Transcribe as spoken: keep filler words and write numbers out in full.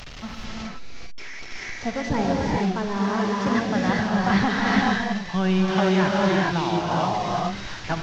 เธอก็ใส่ใส่ปลาร้าที่น้ำปลาร้าหอยเขาอยากกินหรอ